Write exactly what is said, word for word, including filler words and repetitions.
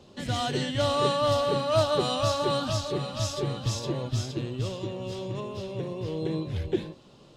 sarıyor.